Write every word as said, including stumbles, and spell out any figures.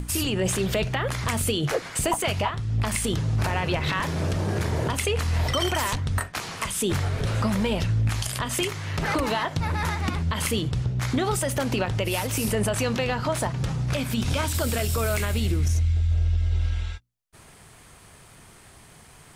Si desinfecta, así. Se seca, así. Para viajar, así. Comprar, así. Comer, así. Jugar, así. Nuevo cesto antibacterial sin sensación pegajosa. Eficaz contra el coronavirus.